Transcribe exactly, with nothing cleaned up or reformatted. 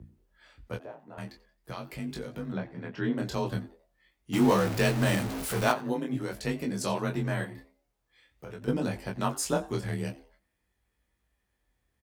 But that night, God came to Abimelech in a dream and told him, "You are a dead man, for that woman you have taken is already married." But Abimelech had not slept with her yet.